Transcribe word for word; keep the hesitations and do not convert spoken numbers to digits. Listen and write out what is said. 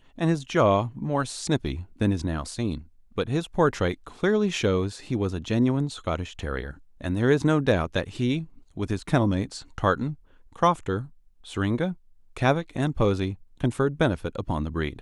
and his jaw more snippy than is now seen. But his portrait clearly shows he was a genuine Scottish Terrier, and there is no doubt that he, with his kennelmates Tartan, Crofter, Syringa, Cavac, and Posey, conferred benefit upon the breed.